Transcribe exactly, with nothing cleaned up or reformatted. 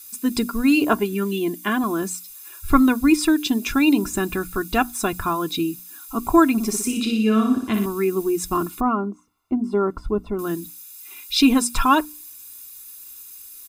the degree of a Jungian analyst from the Research and Training Center for Depth Psychology, according to C G Jung and Marie-Louise von Franz in Zurich, Switzerland. She has taught